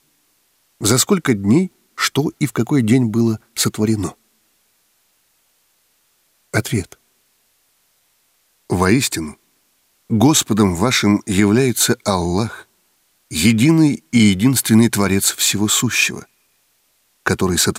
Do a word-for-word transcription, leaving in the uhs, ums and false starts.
За сколько дней, что и в какой день было сотворено? Ответ. Воистину, Господом вашим является Аллах, единый и единственный Творец всего сущего, который сотворил